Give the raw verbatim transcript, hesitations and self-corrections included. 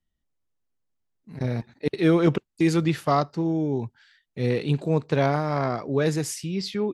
É, eu, eu preciso de fato é, encontrar o exercício